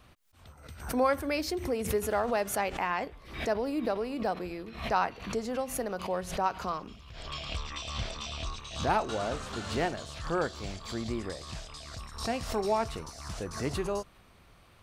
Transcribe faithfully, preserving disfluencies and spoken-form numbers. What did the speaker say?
For more information, please visit our website at w w w dot digital cinema course dot com. That was the Genus Hurricane three D rig. Thanks for watching the Digital